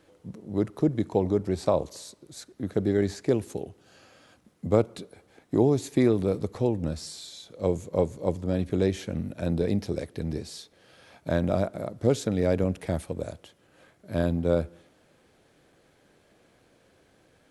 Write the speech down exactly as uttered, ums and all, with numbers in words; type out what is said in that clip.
what could be called good results. You can be very skillful, but you always feel the, the coldness of, of, of the manipulation and the intellect in this. And I, uh, personally, I don't care for that. And uh,